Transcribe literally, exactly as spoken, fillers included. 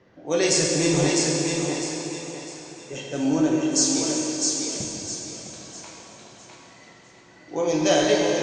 وليست منهم يهتمون بالتسوية. ومن ذلك